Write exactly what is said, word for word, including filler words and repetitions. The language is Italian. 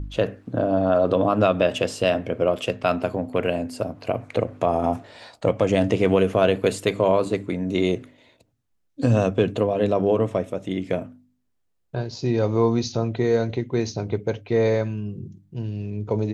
C'è, eh, la domanda, vabbè, c'è sempre, però c'è tanta concorrenza, tra- troppa, troppa gente che vuole fare queste cose, quindi eh, per trovare lavoro fai fatica. Eh sì, avevo visto anche, anche questo, anche perché, mh, mh, come